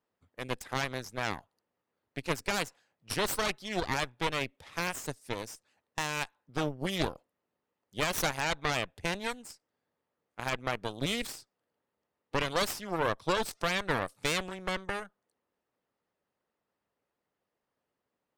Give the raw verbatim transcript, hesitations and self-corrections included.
And the time is now. Because, guys, just like you, I've been a pacifist at the wheel. Yes, I had my opinions. I had my beliefs. But unless you were a close friend or a family member,